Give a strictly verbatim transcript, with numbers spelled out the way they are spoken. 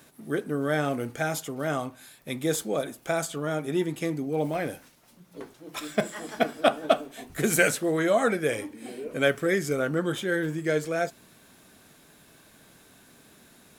written around and passed around. And guess what? It's passed around. It even came to Willamina. Because that's where we are today. And I praise that. I remember sharing with you guys last